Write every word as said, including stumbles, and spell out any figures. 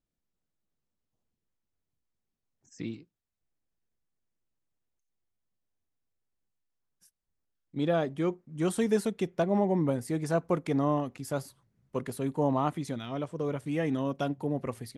Sí. Mira, yo, yo soy de esos que está como convencido, quizás porque no, quizás porque soy como más aficionado a la fotografía y no tan como profesional